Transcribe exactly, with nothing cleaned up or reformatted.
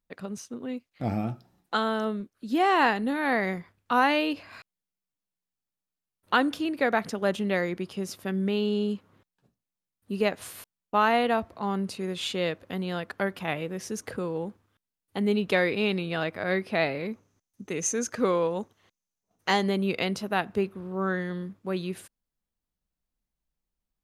constantly. Uh-huh. Um, yeah, no. I I'm keen to go back to Legendary because for me, you get fired up onto the ship and you're like, okay, this is cool. And then you go in and you're like, okay, this is cool. And then you enter that big room where you